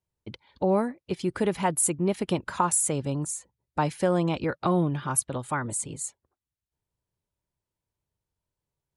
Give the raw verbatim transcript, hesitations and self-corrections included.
or if you could have had significant cost savings by filling at your own hospital pharmacies.